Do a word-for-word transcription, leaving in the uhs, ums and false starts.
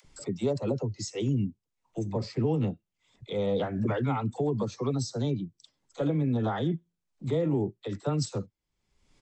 في الدقيقه ثلاثة وتسعين وفي برشلونه، آه يعني بعيدا عن قوه برشلونه السنه دي، اتكلم ان لعيب جاله الكانسر